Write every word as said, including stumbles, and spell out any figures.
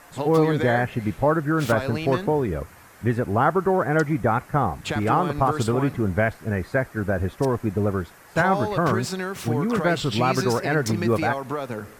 Oil and gas should be part of your investment Philemon. portfolio. Visit Labrador Energy dot com. Chapter Beyond one, the possibility to invest in a sector that historically delivers sound Paul, returns, when you invest with Labrador Energy, you have... Our brother.